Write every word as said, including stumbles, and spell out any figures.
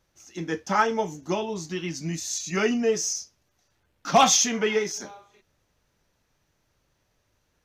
In the time of Golus, there is nisyones koshim beyosef.